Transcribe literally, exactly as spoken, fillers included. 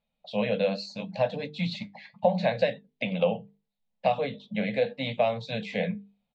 所有的食物，它就会聚集。通常在顶楼，它会有一个地方是全